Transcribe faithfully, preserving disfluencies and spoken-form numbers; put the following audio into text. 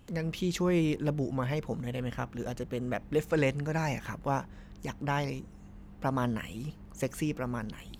งั้นพี่ช่วยระบุมาให้ผมหน่อยได้ไหมครับหรืออาจจะเป็นแบบ reference ก็ได้ครับว่าอยากได้ประมาณไหนเซ็กซี่ประมาณไหน